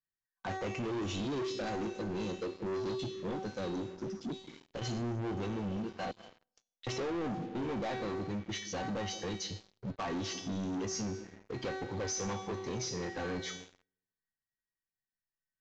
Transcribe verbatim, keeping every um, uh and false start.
A tecnologia está ali também, a tecnologia de ponta está ali, tudo que está se desenvolvendo no mundo está. Esse é um, um lugar que eu tenho pesquisado bastante, um país que, assim, daqui a pouco vai ser uma potência, né? Tá, né?